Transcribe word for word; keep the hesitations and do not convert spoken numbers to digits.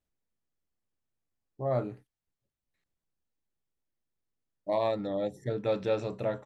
¿Cuál? Ah, no, es que el dos ya es otra